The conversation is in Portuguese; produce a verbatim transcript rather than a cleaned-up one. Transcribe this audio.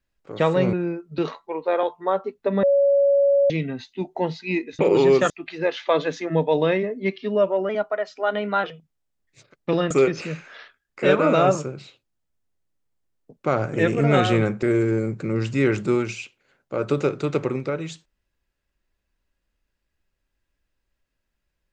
que além de, de recrutar automático, também imagina, se tu conseguir, se tu, se tu quiseres, fazes assim uma baleia e aquilo, a baleia aparece lá na imagem. Pela notícia. É verdade. Pá, é imagina que, que nos dias de hoje, pá, estou-te a perguntar isto